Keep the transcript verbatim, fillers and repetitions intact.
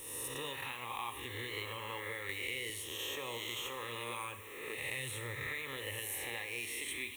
still kind of off. You really don't know where he is. The show is short and on. Ezra Kramer, the head of the C I A, six weeks.